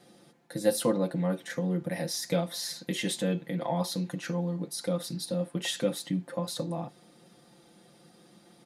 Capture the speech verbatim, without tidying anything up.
because that's sort of like a Mario controller, but it has scuffs. It's just a, an awesome controller with scuffs and stuff, which scuffs do cost a lot.